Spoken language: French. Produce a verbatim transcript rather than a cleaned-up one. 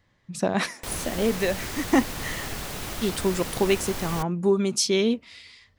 Ça ça aide. J'ai toujours trouvé que c'était un beau métier.